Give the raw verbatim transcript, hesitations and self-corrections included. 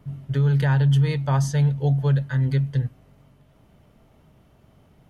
Dual carriageway passing Oakwood and Gipton.